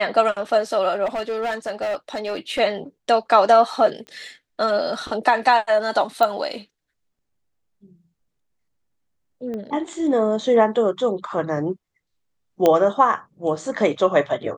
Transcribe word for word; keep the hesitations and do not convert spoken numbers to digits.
两个人分手了，然后就让整个朋友圈都搞到很呃很尴尬的那种氛围。嗯，但是呢，虽然都有这种可能，我的话我是可以做回朋友